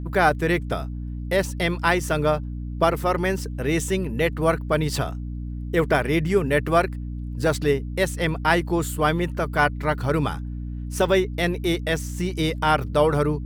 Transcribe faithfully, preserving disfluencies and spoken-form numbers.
का अतिरिक्त एसएमआईसँग performance racing network पनि छ, एउटा रेडियो नेटवर्क जसले एसएमआईको स्वामित्वका ट्रकहरूमा सबै एनएससिएआर दौडहरू